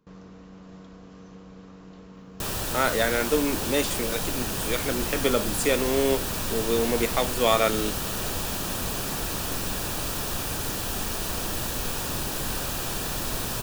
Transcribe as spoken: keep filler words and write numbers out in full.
آه، يعني عندهم ماشي أكيد مش إحنا بنحب لابوسيانو وب وهُم بيحافظوا على ال